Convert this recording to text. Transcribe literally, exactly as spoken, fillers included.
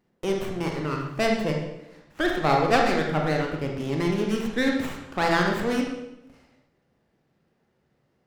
intimate and authentic. First of all, without my recovery, I don't think I'd be in any of these groups, quite honestly.